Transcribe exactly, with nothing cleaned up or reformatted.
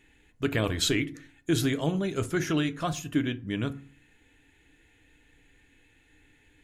The county seat is the only officially constituted municipality